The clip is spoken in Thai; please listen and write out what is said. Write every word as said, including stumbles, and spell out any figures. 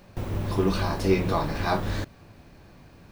คุณลูกค้าใจเย็นก่อนนะครับ